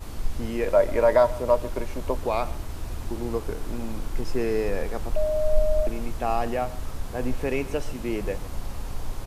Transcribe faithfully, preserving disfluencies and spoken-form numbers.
chi, il ragazzo nato e cresciuto qua con uno che, che, si è, che ha fatto in Italia, la differenza si vede.